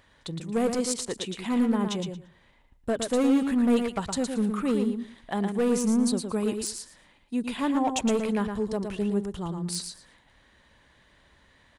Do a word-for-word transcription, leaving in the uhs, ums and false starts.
and reddest that you can imagine. But though you can make butter from cream and raisins of grapes, you cannot make an apple dumpling with plums.